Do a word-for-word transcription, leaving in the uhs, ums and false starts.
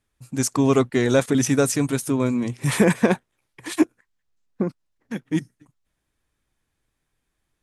descubro que la felicidad siempre estuvo en mí. Y